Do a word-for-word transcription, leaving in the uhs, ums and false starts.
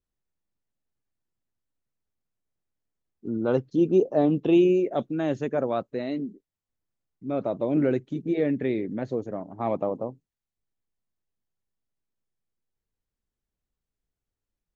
लड़की की एंट्री अपने ऐसे करवाते हैं। मैं बताता हूँ लड़की की एंट्री, मैं सोच रहा हूँ। हाँ बताओ बताओ।